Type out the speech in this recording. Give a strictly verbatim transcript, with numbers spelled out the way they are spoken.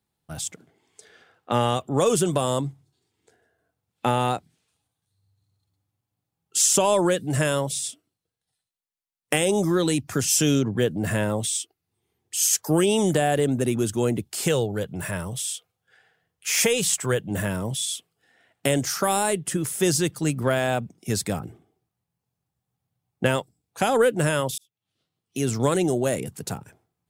Lester. Uh, Rosenbaum uh, saw Rittenhouse, angrily pursued Rittenhouse, screamed at him that he was going to kill Rittenhouse, chased Rittenhouse, and tried to physically grab his gun. Now, Kyle Rittenhouse is running away at the time.